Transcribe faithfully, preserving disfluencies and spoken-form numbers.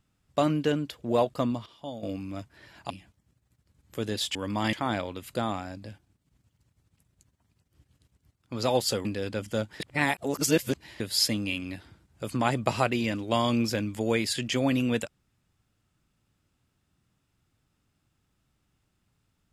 abundant welcome home for this remind child of God. I was also reminded of the of singing, of my body and lungs and voice joining with